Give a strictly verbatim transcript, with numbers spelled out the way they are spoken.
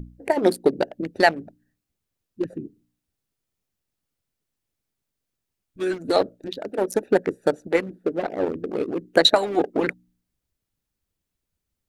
لا نسكت بقى نتلم. بالظبط، مش قادرة اوصف لك السسبنس بقى وال- والتشوق